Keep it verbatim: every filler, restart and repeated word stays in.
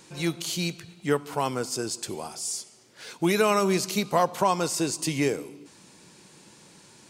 you keep your promises to us. We don't always keep our promises to you.